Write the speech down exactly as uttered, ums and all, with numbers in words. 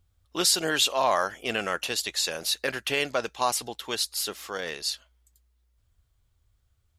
Listeners are, in an artistic sense, entertained by the possible twists of phrase.